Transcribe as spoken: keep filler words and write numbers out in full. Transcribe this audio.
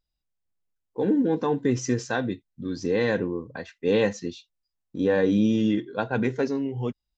Como montar um P C, sabe? Do zero, as peças. E aí eu acabei fazendo um